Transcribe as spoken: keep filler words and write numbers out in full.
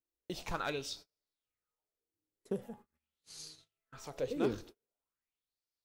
Ich kann alles. Es war gleich hey. Nacht.